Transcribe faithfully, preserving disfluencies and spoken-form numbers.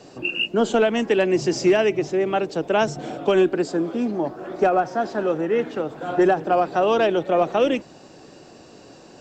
No solamente la necesidad de que se dé marcha atrás con el presentismo que avasalla los derechos de las trabajadoras y los trabajadores.